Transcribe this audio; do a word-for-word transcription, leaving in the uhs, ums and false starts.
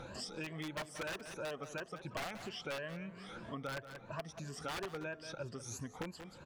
irgendwie was selbst, äh, was selbst auf die Beine zu stellen. Und da hatte ich dieses Radio Ballett, also das ist eine Kunst,